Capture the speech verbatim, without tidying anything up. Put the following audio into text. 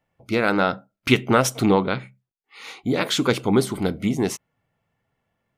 opiera na piętnastu nogach? Jak szukać pomysłów na biznes?